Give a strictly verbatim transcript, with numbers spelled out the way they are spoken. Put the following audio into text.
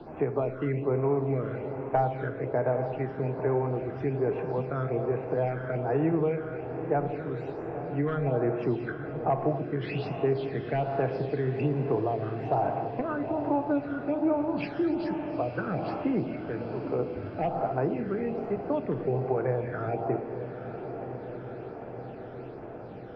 Ceva timp în urmă, cartea pe care am scris-o împreună cu Silvia Șubotaru despre arta naivă, i-am spus, Ioana Leciuc, apucă-te și citește cartea și prezint-o la lansare. Ai, domn profesor, dar eu nu știu. Ba da, știi, pentru că arta naivă este tot o componentă a artei.